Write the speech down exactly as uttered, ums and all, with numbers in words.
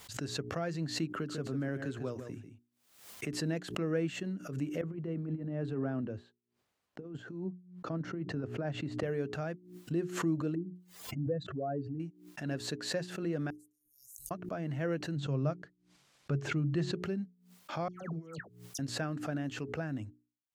The Surprising Secrets of America's Wealthy. It's an exploration of the everyday millionaires around us. Those who, contrary to the flashy stereotype, live frugally, invest wisely, and have successfully amassed not by inheritance or luck, but through discipline, hard work, and sound financial planning.